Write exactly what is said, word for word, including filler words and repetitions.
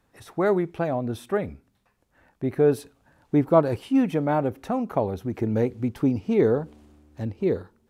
is where we play on the string, because we've got a huge amount of tone colors we can make between here and here.